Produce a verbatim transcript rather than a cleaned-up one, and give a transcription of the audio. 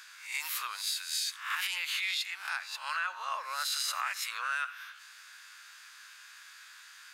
influences having a huge impact on our world, on our society, on our